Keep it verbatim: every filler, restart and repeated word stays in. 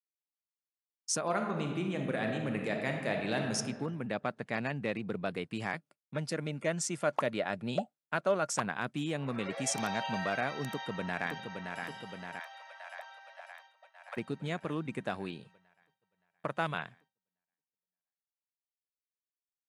Seorang pemimpin yang berani menegakkan keadilan meskipun mendapat tekanan dari berbagai pihak, mencerminkan sifat Kadya Agni, atau laksana api yang memiliki semangat membara untuk kebenaran, kebenaran, kebenaran, kebenaran, kebenaran. Berikutnya perlu diketahui. Pertama,